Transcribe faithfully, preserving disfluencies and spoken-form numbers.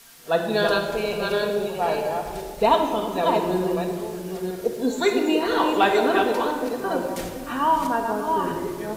Like, you know what I'm saying? You know what I mean? Like, that was something that was really, like, it was freaking me out. Like, another thing, how am I going to